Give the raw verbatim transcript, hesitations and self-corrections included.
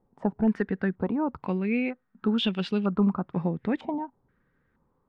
Це, в принципі, той період, коли дуже важлива думка твого оточення.